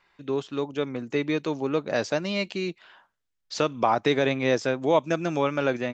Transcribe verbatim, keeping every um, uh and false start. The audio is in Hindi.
दोस्त लोग जब मिलते भी है तो वो लोग ऐसा नहीं है कि सब बातें करेंगे, ऐसा वो अपने अपने मोबाइल में लग जाएंगे।